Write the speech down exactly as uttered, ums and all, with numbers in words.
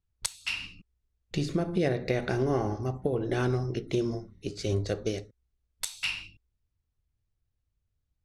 Tic ma pire tek angö ma pol dano gitimo i ceng cabit?